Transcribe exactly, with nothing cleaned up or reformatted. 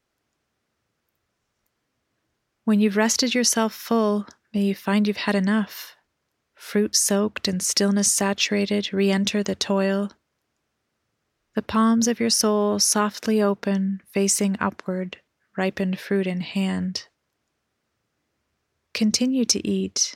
When you've rested yourself full, may you find you've had enough. Fruit-soaked and stillness-saturated, re-enter the toil. The palms of your soul softly open, facing upward, ripened fruit in hand. Continue to eat.